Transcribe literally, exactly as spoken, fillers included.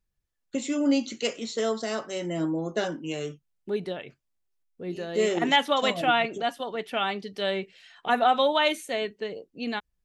Because you all need to get yourselves out there now more, don't you? We do. We do. do. And that's what we're trying, that's what we're trying to do. I've, I've always said that, you know,